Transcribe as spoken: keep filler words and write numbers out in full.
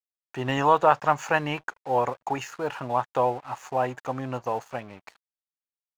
Bu'n aelod o Adran Ffrengig o'r Gweithwyr Rhyngwladol a Phlaid Gomiwnyddol Ffrengig.